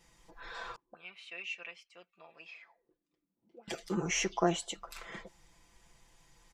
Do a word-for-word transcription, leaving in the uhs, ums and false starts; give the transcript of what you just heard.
У меня все еще растет новый. Мой щекастик.